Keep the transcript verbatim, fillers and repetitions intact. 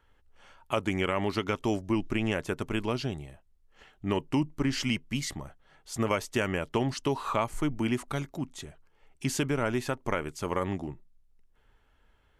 Аденирам уже готов был принять это предложение. Но тут пришли письма с новостями о том, что хаффы были в Калькутте и собирались отправиться в Рангун.